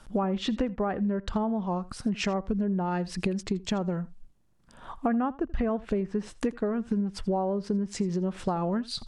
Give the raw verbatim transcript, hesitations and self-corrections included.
Why should they brighten their tomahawks and sharpen their knives against each other? Are not the pale faces thicker than the swallows in the season of flowers?